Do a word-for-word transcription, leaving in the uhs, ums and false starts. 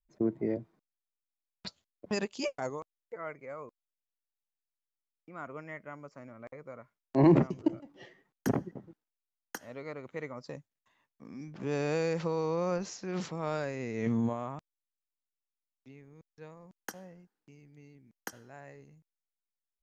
होती है मेरो के भएको के अड्क्या हौ तिमीहरुको नेट राम्रो छैन होला के तर हेरो हेरो फेरि गाउँछ बेहोस भए म बिउजौ तिमी मलाई